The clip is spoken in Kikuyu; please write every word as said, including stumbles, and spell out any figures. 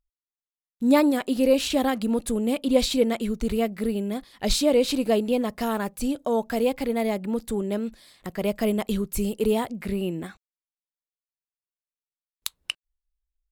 Nyanya igĩrĩ cia rangi mũtune iria cirĩ na ihuti rĩa green ciarĩ cirigainie na karati o karĩa karĩ na rangi mũtune na karĩa karĩ na ihuti rĩa green.